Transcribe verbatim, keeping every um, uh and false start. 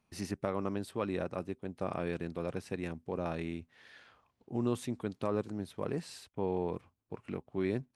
Si se paga una mensualidad, haz de cuenta, a ver, en dólares serían por ahí unos cincuenta dólares mensuales por, porque lo cuiden.